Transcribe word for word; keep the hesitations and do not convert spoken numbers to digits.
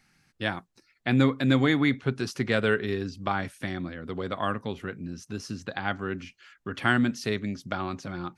Yeah. And the and the way we put this together is by family, or the way the article is written is this is the average retirement savings balance amount